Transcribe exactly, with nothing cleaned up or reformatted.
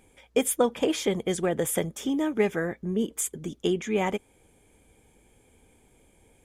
Its location is where the Cetina River meets the Adriatic